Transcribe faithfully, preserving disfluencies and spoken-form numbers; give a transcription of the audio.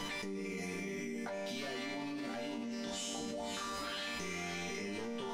Eh, aquí hay un, hay un loto. El loto